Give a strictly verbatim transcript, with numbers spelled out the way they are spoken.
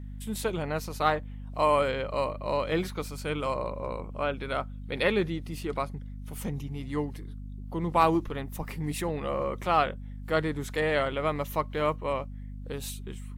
synes selv, han er så sej, og, og, og elsker sig selv, og, og, og alt det der. Men alle de, de siger bare sådan, for fanden din idiot, gå nu bare ud på den fucking mission, og klar, gør det du skal, og lad være med at fuck det op, og øh,